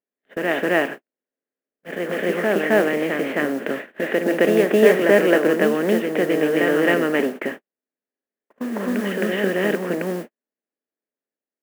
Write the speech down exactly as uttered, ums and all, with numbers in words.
llorar, llorar. Me regocijaba en ese llanto, me permitía ser la protagonista de mi melodrama marica. ¿Cómo no llorar con un